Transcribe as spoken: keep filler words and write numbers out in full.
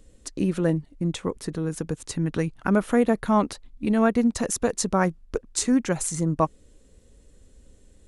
Evelyn, interrupted Elizabeth timidly. I'm afraid I can't. You know, I didn't expect to buy but two dresses in Boston.